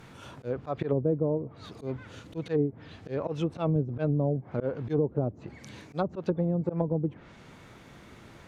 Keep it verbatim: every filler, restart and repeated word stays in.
papierowego. Tutaj odrzucamy zbędną biurokrację. Na co te pieniądze mogą być